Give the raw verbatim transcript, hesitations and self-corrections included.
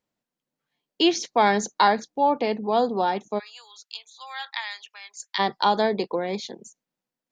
Its ferns are exported worldwide for use in floral arrangements and other decorations.